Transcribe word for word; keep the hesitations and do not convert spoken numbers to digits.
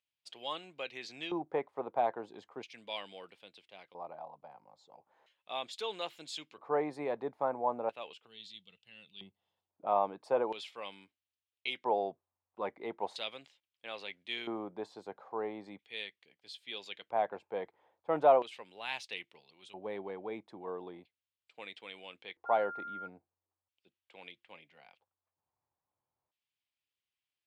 one, but his new pick for the Packers is Christian Barmore, defensive tackle out of Alabama. So, um, still nothing super crazy. I did find one that I thought was crazy, but apparently um, it said it was from April, like April seventh. And I was like, dude, this is a crazy pick. Like, this feels like a Packers pick. Turns out it was from last April. It was a way, way, way too early twenty twenty-one pick prior to even the twenty twenty draft.